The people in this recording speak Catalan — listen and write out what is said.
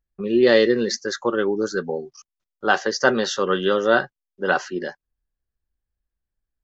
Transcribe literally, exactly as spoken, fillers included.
família eren les tres corregudes de bous, la festa més sorollosa de la fira.